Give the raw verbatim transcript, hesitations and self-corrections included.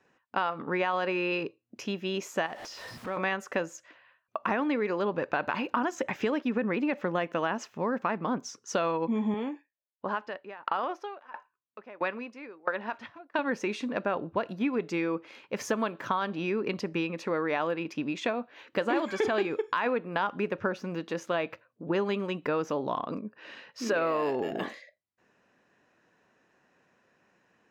um, reality T V set romance? Because I only read a little bit, but, but I honestly, I feel like you've been reading it for like the last four or five months. So mm-hmm. we'll have to, yeah. I'll also, okay, when we do, we're going to have to have a conversation about what you would do if someone conned you into being into a reality T V show. Because I will just tell you, I would not be the person that just like willingly goes along. So... Yeah.